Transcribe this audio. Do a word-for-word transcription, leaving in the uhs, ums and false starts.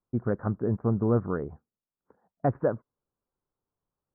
when it comes to insulin delivery, except